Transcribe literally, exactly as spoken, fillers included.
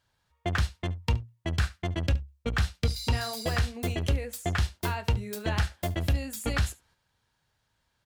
Now when we kiss, I feel that physics